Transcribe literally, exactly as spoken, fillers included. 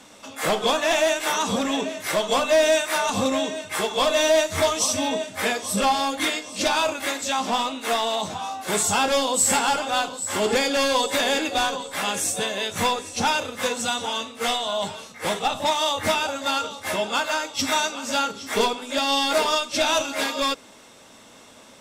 گله محرو گله محرو گله خوشو اطراگین کرده جهان را تو سر و سر بر تو دل و دل بر مست خود کرده زمان را تو وفا پرور تو ملک منظر دنیا را کرده